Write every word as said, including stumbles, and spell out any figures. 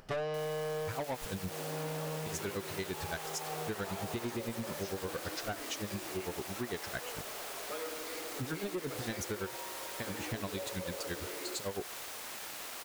How often is it okay to text during dating or attraction or re-attraction? There's negative things that are kind of channel you tune into. So